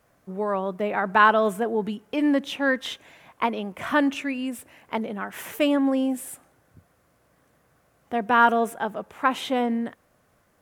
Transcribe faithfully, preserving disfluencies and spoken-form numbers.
world. They are battles that will be in the church and in countries and in our families. They're battles of oppression